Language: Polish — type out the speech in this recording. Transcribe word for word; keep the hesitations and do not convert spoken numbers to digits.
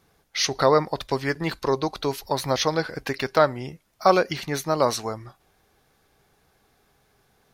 Szukałem odpowiednich produktów oznaczonych etykietami, ale ich nie znalazłem